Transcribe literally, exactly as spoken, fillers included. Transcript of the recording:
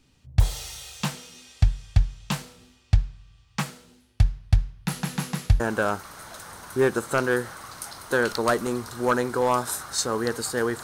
And uh, we had the thunder, the, the lightning warning go off, so we had to stay away from